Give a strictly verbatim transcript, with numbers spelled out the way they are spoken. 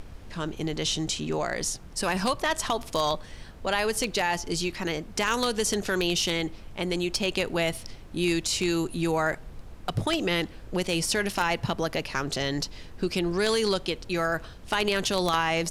come in addition to yours. So I hope that's helpful. What I would suggest is you kind of download this information and then you take it with you to your appointment with a certified public accountant who can really look at your financial lives